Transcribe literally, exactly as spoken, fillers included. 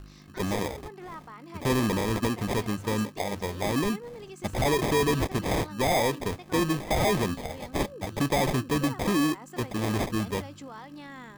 Command. Total management consulting firm Oliver Lyman. A pilot shortage protects jobs to thirty thousand. By two thousand thirty-two, if the industry gets